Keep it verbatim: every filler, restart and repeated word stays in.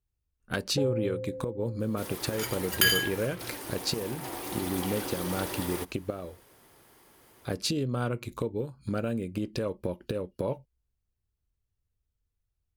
Aciu ryeyo kikopo me mato cai pa lutito irek acel i wi meja ma kiyubo ki bao. Aci maro kikopo ma rangigi te opok te opok.